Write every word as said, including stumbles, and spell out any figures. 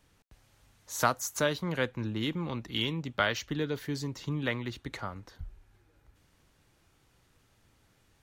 Satzzeichen retten Leben und Ehen, die Beispiele dafür sind hinlänglich bekannt.